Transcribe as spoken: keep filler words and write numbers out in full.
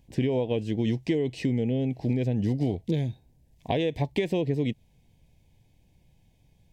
들여와가지고 육 개월 키우면은 국내산 유구. 네. 아예 밖에서 계속